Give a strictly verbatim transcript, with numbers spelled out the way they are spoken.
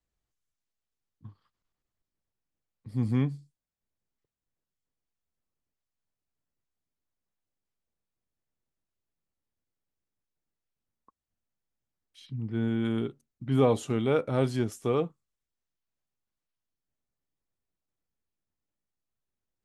Hı hı. Şimdi bir daha söyle. Erciyes Dağı.